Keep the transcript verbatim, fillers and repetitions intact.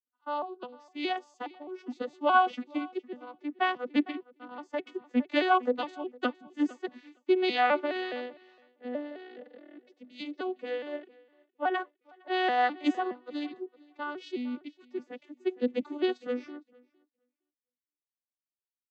Si elle s'accroche ce soir, je quitte et puis récupère un bébé. Ça quitte ses cœurs, fait dans son temps, c'est meilleur. Et donc, voilà. Et ça m'a pris quand j'ai écouté sa critique de découvrir ce jeu.